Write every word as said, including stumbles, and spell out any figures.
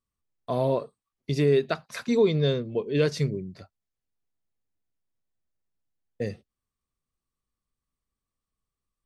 어, 이제 딱 사귀고 있는 뭐 여자친구입니다. 네.